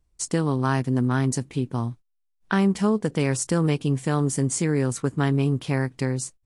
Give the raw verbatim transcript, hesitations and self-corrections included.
still alive in the minds of people. I am told that they are still making films and serials with my main characters,